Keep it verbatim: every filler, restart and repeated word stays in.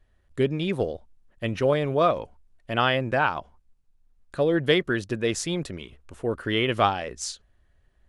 good and evil, and joy and woe, and I and thou. Colored vapors did they seem to me before creative eyes.